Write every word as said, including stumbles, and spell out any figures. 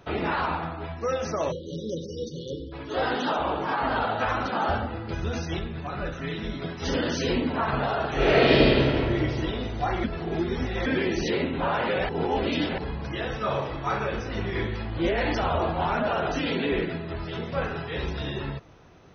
遵守遵守他的章程，遵守他的章程，执行团的决议，执行团的决议，履行团员服役，履行团员服役，严守团的纪律，严守团的纪律，勤奋学习。